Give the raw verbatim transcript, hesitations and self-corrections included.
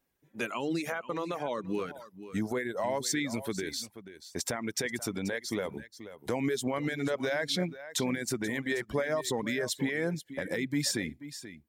that only happen on the hardwood. You've waited all season for this. It's time to take it to the next level. Don't miss one minute of the action. Tune into the N B A playoffs on E S P N and A B C.